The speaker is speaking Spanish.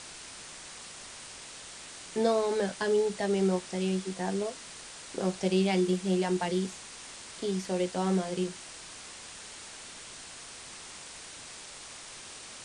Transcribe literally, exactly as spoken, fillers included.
No, me- a mí también me gustaría visitarlo. Me gustaría ir al Disneyland París y sobre todo a Madrid.